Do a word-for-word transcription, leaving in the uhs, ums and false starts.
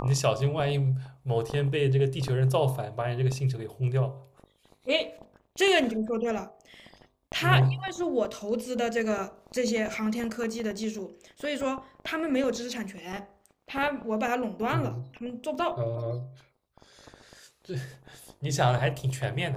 你小心，万一某天被这个地球人造反，把你这个星球给轰掉了。诶，这个你就说对了。他因为是我投资的这个这些航天科技的技术，所以说他们没有知识产权，他我把它垄断了，他们做不到。呃，这你想的还挺全面的。